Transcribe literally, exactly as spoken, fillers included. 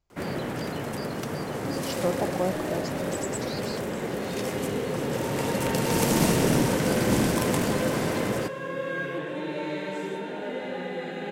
Что такое квест?